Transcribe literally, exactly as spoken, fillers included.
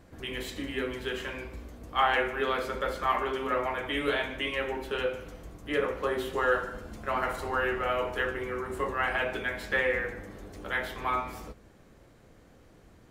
Being a studio musician, I realized that that's not really what I want to do, and being able to be at a place where I don't have to worry about there being a roof over my head the next day or the next month.